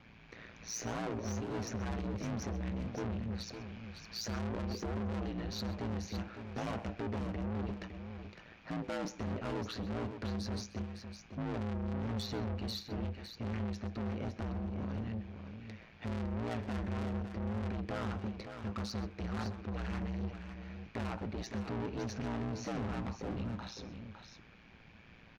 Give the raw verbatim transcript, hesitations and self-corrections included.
Salva nuestra intensas vergonhas, salva onnellisuutensa palata pidempi muita. Hän päästeli aluksi voittoisesti, myöhemmin synkistyi ja hänestä tuli epäluuloinen. Hänen myöpään rauhoitti nuori Daavid, joka soitti harppua hänelle. Daavidista tuli Israelin seuraava kuningas.